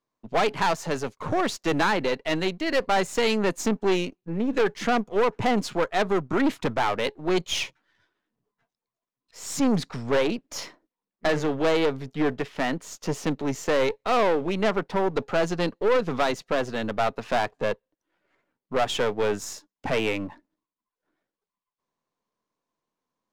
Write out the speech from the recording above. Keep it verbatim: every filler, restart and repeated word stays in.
White House has, of course, denied it, and they did it by saying that simply neither Trump or Pence were ever briefed about it, which seems great as a way of your defense to simply say, oh, we never told the president or the vice president about the fact that Russia was paying